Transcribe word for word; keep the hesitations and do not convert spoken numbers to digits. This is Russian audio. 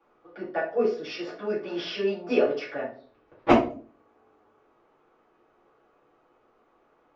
Ты такой существует и еще и девочка.